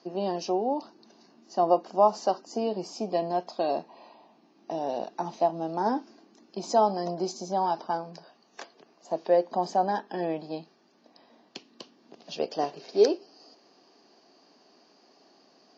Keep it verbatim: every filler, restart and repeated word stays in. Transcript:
Un jour, si on va pouvoir sortir ici de notre euh, enfermement, ici on a une décision à prendre. Ça peut être concernant un lien. Je vais clarifier.